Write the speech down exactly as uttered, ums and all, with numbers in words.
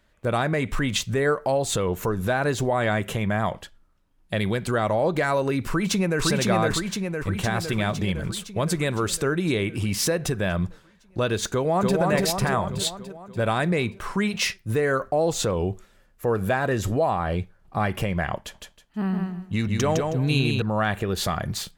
that I may preach there also, for that is why I came out. And he went throughout all Galilee, preaching in their preaching synagogues in their, preaching in their, and preaching casting in their, out demons. Their, Once again, verse thirty-eight, he said to them, let us go on go to the on next to towns, on to, on to, that I may preach there also, for that is why I came out. Hmm. You, you don't, don't need the miraculous signs.